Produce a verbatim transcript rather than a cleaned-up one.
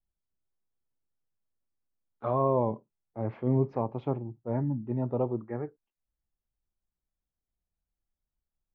اه، ألفين وتسعتاشر فاهم الدنيا ضربت جامد.